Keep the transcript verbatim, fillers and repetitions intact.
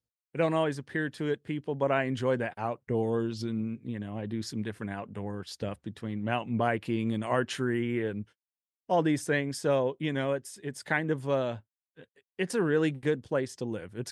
I don't always appear to it people, but I enjoy the outdoors, and, you know, I do some different outdoor stuff between mountain biking and archery and all these things. So, you know, it's it's kind of a it's a really good place to live. It's